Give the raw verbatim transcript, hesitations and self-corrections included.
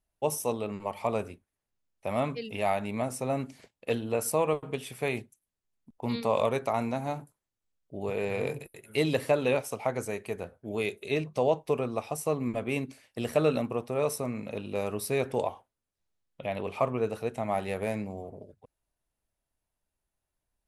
وصل للمرحلة دي. تمام، حلو. يعني مثلا الثورة البلشفية كنت امم. قريت عنها، وايه اللي خلى يحصل حاجة زي كده، وايه التوتر اللي حصل ما بين اللي خلى الامبراطورية اصلا الروسية تقع، يعني والحرب اللي دخلتها مع اليابان و...